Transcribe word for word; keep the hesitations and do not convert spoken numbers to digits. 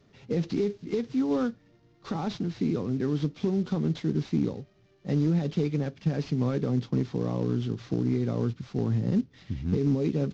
If, if, if you were crossing the field and there was a plume coming through the field and you had taken that potassium iodine twenty-four hours or forty-eight hours beforehand, mm-hmm. it might have